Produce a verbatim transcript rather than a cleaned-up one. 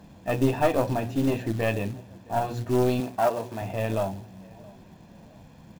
At the height of my teenage rebellion, I was growing out of my hair long.